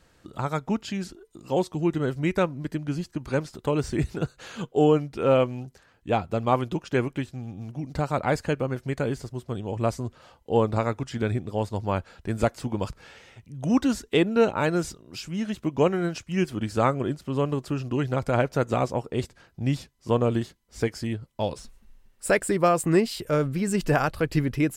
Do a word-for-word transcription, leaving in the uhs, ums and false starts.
Haraguchis rausgeholt im Elfmeter, mit dem Gesicht gebremst, tolle Szene. Und ähm, ja, dann Marvin Duksch, der wirklich einen, einen guten Tag hat, eiskalt beim Elfmeter ist, das muss man ihm auch lassen. Und Haraguchi dann hinten raus nochmal den Sack zugemacht. Gutes Ende eines schwierig begonnenen Spiels, würde ich sagen. Und insbesondere zwischendurch nach der Halbzeit sah es auch echt nicht sonderlich sexy aus. Sexy war es nicht. Wie sich der Attraktivitäts